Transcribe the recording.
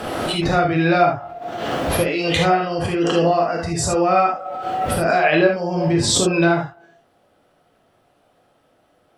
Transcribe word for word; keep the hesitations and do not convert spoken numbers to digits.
كتاب الله، فإن كانوا في القراءة سواء فأعلمهم بالسنة